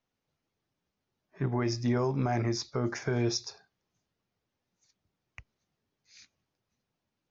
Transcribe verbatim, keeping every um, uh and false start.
It was the old man who spoke first.